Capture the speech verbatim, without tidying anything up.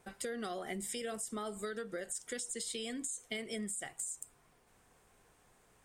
Nocturnal and feed on small vertebrates, crustaceans, and insects.